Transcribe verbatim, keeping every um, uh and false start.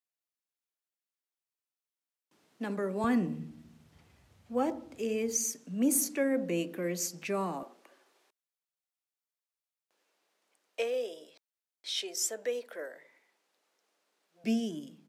Number one. What is Mister Baker's job? A. She's a baker. B.